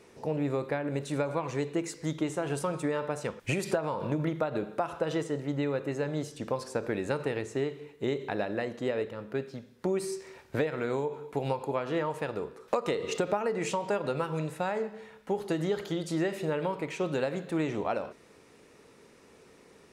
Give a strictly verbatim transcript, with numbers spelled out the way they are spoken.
conduit vocale, mais tu vas voir, je vais t'expliquer ça, je sens que tu es impatient. Juste avant, n'oublie pas de partager cette vidéo à tes amis si tu penses que ça peut les intéresser et à la liker avec un petit pouce vers le haut pour m'encourager à en faire d'autres. Ok, je te parlais du chanteur de Maroon five pour te dire qu'il utilisait finalement quelque chose de la vie de tous les jours. Alors,